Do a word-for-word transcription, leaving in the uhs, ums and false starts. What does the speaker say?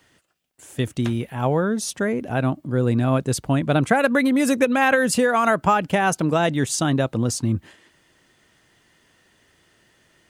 fifty hours straight. I don't really know at this point, but I'm trying to bring you music that matters here on our podcast. I'm glad you're signed up and listening.